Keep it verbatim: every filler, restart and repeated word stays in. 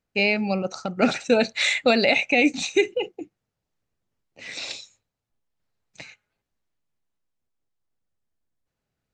كام ولا اتخرجت ولا ولا ايه حكايتي؟